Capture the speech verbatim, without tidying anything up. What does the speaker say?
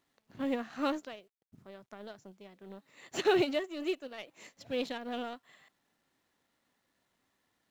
for your house like for your toilet or something, I don't know. So we just use it to like spray each other lor.